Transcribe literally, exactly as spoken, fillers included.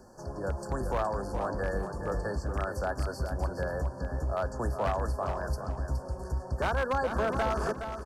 you have twenty-four hours one day, rotation, runners access is one day, uh, twenty-four hours final answer. Got it right for a thousand.